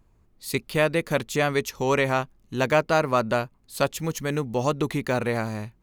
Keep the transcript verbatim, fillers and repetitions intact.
ਸਿੱਖਿਆ ਦੇ ਖ਼ਰਚਿਆਂ ਵਿੱਚ ਹੋ ਰਿਹਾ ਲਗਾਤਾਰ ਵਾਧਾ ਸੱਚਮੁੱਚ ਮੈਨੂੰ ਬਹੁਤ ਦੁਖੀ ਕਰ ਰਿਹਾ ਹੈ।